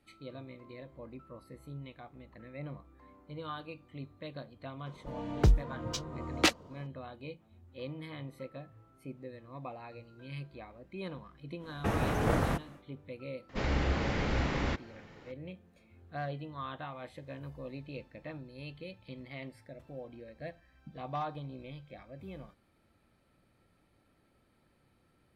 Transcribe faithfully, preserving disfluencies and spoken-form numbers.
කියලා මේ විදිහට පොඩි processing එකක් මෙතන වෙනවා. ඉතින් ඔයාගේ clip එක ඊටමත් short clip එකක් නම් මෙතන ඉක්මනට ඔයාගේ enhance එක සිද්ධ වෙනවා බලාගෙන ඉන්නේ හැකියාව තියෙනවා. ඉතින් ඔයාලා clip එකේ වෙන්නේ ඉතින් ඔයාලට අවශ්‍ය කරන quality එකට මේකේ enhance කරපු audio එක ලබා ගැනීම හැකියාව තියෙනවා.